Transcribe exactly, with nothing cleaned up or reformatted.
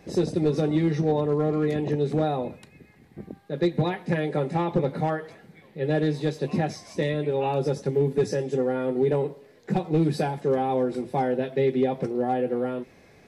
system is unusual on a rotary engine as well. That big black tank on top of the cart, and that is just a test stand. It allows us to move this engine around. We don't cut loose after hours and fire that baby up and ride it around.